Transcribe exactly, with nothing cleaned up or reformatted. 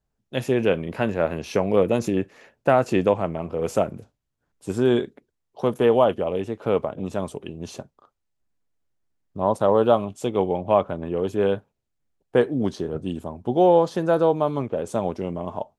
那些人你看起来很凶恶，但其实大家其实都还蛮和善的，只是会被外表的一些刻板印象所影响，然后才会让这个文化可能有一些被误解的地方。不过现在都慢慢改善，我觉得蛮好。